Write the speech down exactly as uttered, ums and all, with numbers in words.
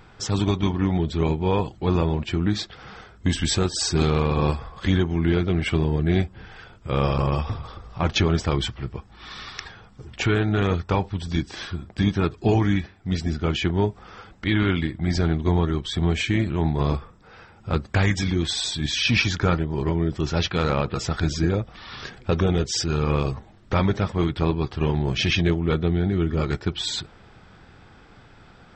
საზოგადოებრივი მოძრაობა ყველა მორჩევლის ვისვისაც ღირებულია და მნიშვნელოვანი არჩევანის თავისუფლება. ჩვენ დავფუძდით ძირითადად ორი მიზნის გარშემო. პირველი მიზანი მდგომარეობს იმაში, რომ დაიძლიოს შიშის გარემო, რომელიც დღეს აშკარაა და სახეზეა, რადგანაც დამეთანხმებით ალბათ, რომ შეშინებული ადამიანი ვერ გააკეთებს